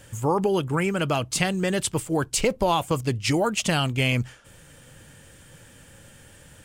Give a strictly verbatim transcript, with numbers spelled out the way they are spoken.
Verbal agreement about ten minutes before tip-off of the Georgetown game.